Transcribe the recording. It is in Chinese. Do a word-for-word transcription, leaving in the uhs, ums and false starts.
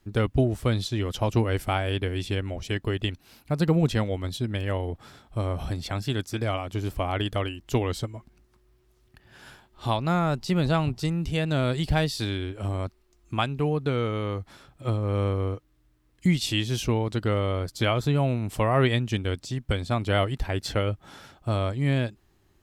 的部分是有超出 F I A 的一些某些规定。那这个目前我们是没有呃很详细的资料啦，就是法拉利到底做了什么。好，那基本上今天呢，一开始呃蛮多的呃预期是说，这个只要是用 Ferrari engine 的，基本上只要有一台车，呃，因为